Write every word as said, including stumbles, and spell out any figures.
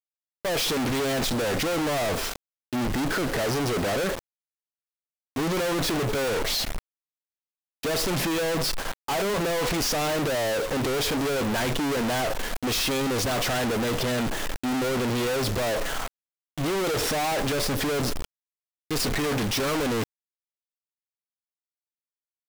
question to be answered there. Jordan Love, do you beat Kirk Cousins or better? Moving over to the Bears. Justin Fields, I don't know if he signed an endorsement deal with Nike and that machine is now trying to make him be more than he is, but you would have thought Justin Fields disappeared to Germany